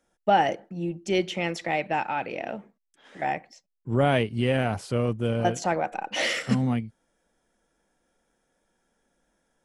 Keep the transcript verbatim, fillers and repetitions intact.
but you did transcribe that audio, correct? Right. Yeah. So the, let's talk about that. Oh my